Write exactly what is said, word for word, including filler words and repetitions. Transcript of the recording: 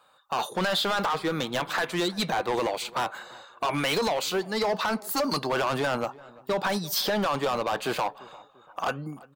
啊，湖南师范大学每年派出去一百多个老师判，啊，每个老师那要判这么多张卷子，要判一千张卷子吧，至少，啊，